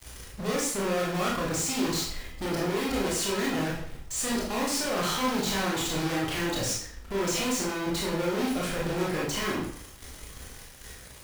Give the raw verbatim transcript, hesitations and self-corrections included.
This, the Lord mark or besieged, and demanding its surrender, sent also a haughty challenge to the young countess, who was hastening to the relief of her beleaguered town.